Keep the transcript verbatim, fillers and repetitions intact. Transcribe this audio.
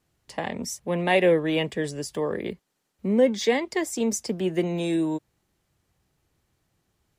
times when Mito re-enters the story. Magenta seems to be the new